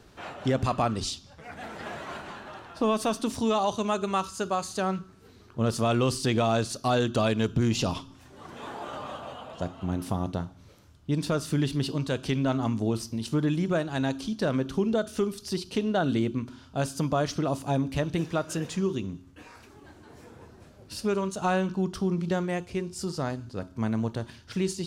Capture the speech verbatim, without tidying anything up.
Ihr Papa nicht. So was hast du früher auch immer gemacht, Sebastian? Und es war lustiger als all deine Bücher, sagt mein Vater. Jedenfalls fühle ich mich unter Kindern am wohlsten. Ich würde lieber in einer Kita mit hundertfünfzig Kindern leben, als zum Beispiel auf einem Campingplatz in Thüringen. Es würde uns allen gut tun, wieder mehr Kind zu sein, sagt meine Mutter. Schließlich